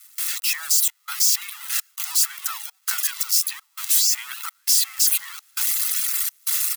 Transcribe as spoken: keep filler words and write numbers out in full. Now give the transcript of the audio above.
частью бассейнов после того, как это сделают все российские.